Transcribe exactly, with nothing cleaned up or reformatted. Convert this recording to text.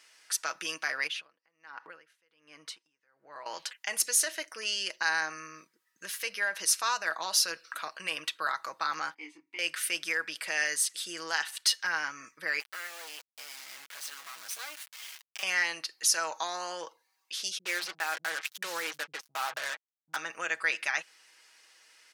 about being biracial and not really fitting into either world. And specifically, um, the figure of his father, also called, named Barack Obama, is a big figure because he left um, very early in President Obama's life. And so all he hears about are stories of his father um, and what a great guy